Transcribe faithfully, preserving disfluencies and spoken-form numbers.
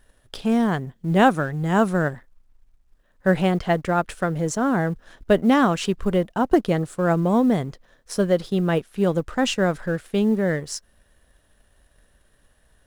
Can, never, never. Her hand had dropped from his arm, but now she put it up again for a moment, so that he might feel the pressure of her fingers.